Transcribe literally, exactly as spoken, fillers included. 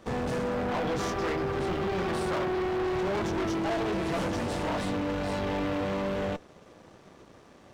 Our strength is a luminous sun, towards which all intelligence blossoms.